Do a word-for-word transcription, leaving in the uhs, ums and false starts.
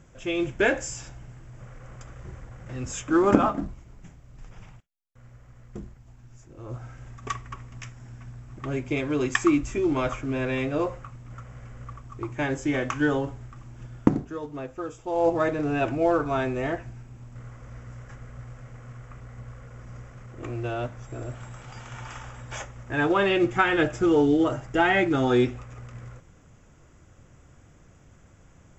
change bits and screw it up. So, well, you can't really see too much from that angle. You kind of see I drilled drilled my first hole right into that mortar line there, and uh, just gonna, and I went in kind of to the diagonally